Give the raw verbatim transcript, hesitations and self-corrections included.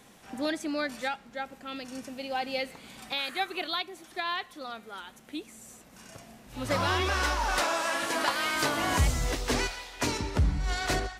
If you want to see more, drop drop a comment, give me some video ideas. And don't forget to like and subscribe to Lauren Vlogs. Peace. I'm gonna say bye. Bye.